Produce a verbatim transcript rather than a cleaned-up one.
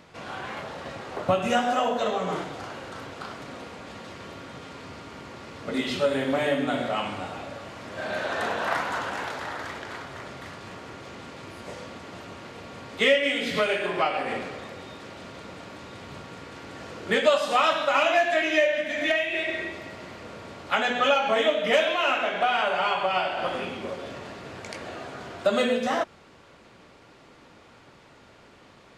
પદયાત્રાઓ કરવાના. પણ ઈશ્વર એમાં એમના કામ ના કેવી ઈશ્વરે કૃપા કરી. નહીં તો શ્વાસ તાળવે ચડી જાય એવી સ્થિતિ આવી ગઈ. અને પેલા ભાઈઓ ઘેરમાં હતા, બાર આ બાર પતી ગયો. તમે વિચાર